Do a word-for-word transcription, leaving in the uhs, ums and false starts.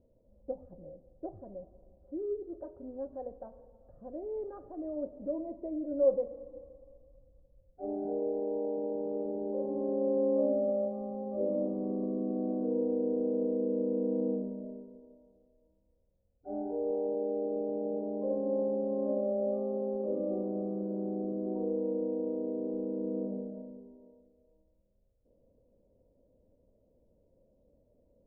一羽一羽注意深く磨かれた華麗な羽を広げているのです。